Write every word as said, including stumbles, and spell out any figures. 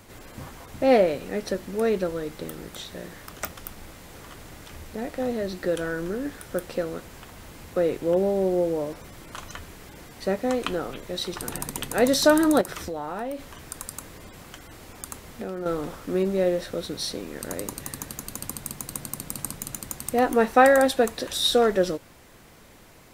Hey, I took way delayed damage there. That guy has good armor for killing. Wait, whoa, whoa, whoa, whoa, whoa. Is that guy? No, I guess he's not hacking. I just saw him, like, fly. I don't know. Maybe I just wasn't seeing it right. Yeah, my fire aspect sword does a